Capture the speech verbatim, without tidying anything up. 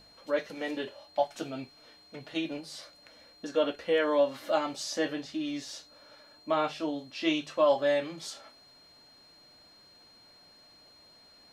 recommended optimum impedance. He's got a pair of um, seventies Marshall G twelve M's.